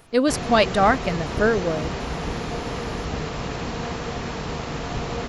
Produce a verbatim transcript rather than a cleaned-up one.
It was quite dark in the fir wood.